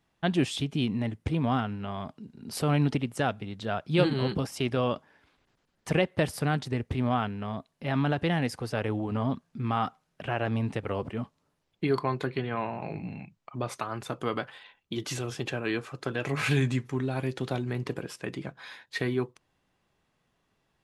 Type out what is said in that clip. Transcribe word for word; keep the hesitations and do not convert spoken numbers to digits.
Oggi usciti nel primo anno sono inutilizzabili già. Io ho Mm, possiedo tre personaggi del primo anno e a malapena ne scusare uno, ma raramente proprio. io conto che ne ho mm, abbastanza, poi vabbè, io ti sono sincero, io ho fatto l'errore di pullare totalmente per estetica. Cioè io